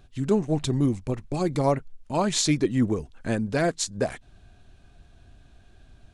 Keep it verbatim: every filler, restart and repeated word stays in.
You don't want to move, but by God, I see that you will, and that's that.